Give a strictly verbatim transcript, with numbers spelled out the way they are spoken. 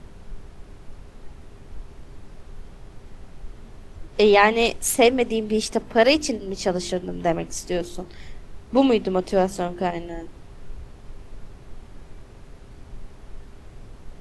E yani sevmediğim bir işte para için mi çalışırdım demek istiyorsun? Bu muydu motivasyon kaynağı?